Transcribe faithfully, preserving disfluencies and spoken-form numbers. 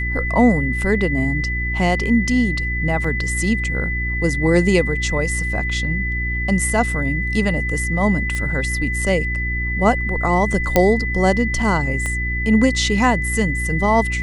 Her own Ferdinand had indeed never deceived her, was worthy of her choice affection, and suffering even at this moment for her sweet sake. What were all the cold-blooded ties in which she had since involved